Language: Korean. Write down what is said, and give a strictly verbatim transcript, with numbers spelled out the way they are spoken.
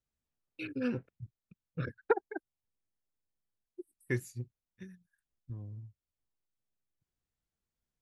그치. 어.